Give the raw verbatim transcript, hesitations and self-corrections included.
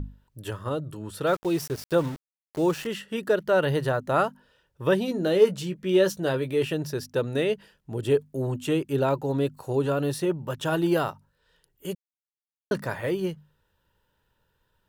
जहाँ दूसरा कोई सिस्टम कोशिश ही करता रह जाता, वहीं नए G P S navigation system ने मुझे ऊँचे इलाकों में खो जाने से बचा लिया। एक कमाल का है ये!